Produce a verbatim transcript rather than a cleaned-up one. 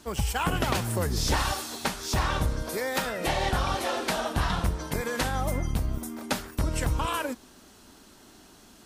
So shout it out for you. Shout, shout, yeah. Let all your love out. Let it out. Put your heart in.